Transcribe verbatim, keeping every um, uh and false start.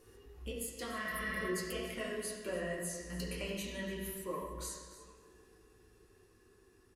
Its diet includes geckos, birds, and occasionally frogs.